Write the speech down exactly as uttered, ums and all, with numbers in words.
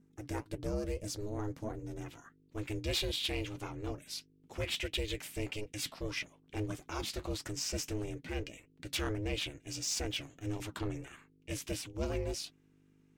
Adaptability is more important than ever. When conditions change without notice, quick strategic thinking is crucial, and with obstacles consistently impending, determination is essential in overcoming them. It's this willingness